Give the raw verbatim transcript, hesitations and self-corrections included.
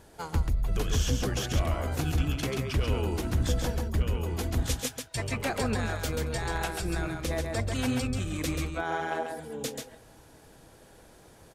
The superstar D J Jones. Katika unavyodas na mjadaki nikiribas